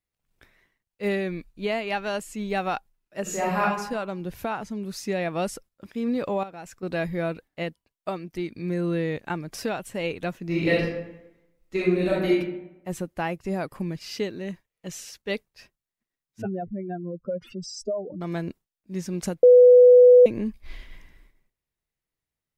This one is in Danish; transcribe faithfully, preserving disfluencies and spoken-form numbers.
Øhm, ja, jeg vil også sige, jeg var, altså jeg har også hørt om det før, som du siger. Jeg var også rimelig overrasket, da jeg hørte at, om det med øh, amatørteater, fordi at, det er jo netop ikke, altså der er ikke det her kommercielle aspekt, som jeg på en eller anden måde godt forstår, når man ligesom tager tingene.